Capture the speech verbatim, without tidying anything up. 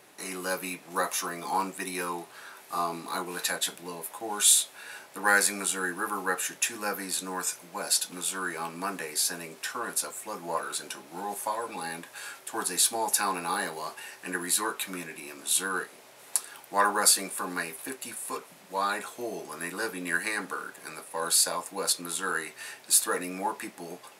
a levee rupturing on video. Um, I will attach it below, of course. The Rising Missouri River ruptured two levees northwest Missouri on Monday, sending torrents of floodwaters into rural farmland towards a small town in Iowa and a resort community in Missouri. Water rushing from a fifty foot wide hole in a levee near Hamburg in the far southwest Missouri is threatening more people